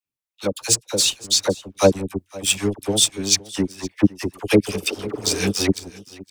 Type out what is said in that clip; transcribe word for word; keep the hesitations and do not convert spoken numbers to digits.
La prestation s'accompagne de plusieurs danseuses qui exécutent des chorégraphies aux airs